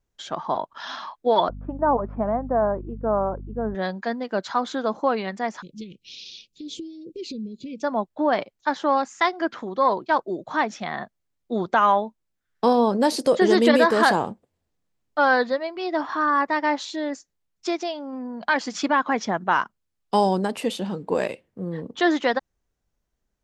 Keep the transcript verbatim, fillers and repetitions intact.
时候，我听到我前面的一个一个人跟那个超市的货员在吵架，他说为什么可以这么贵？他说三个土豆要五块钱，五刀，哦，那是多就是人民币觉得很，多少？呃，人民币的话大概是接近二十七八块钱吧，哦，那确实很贵。嗯。就是觉得。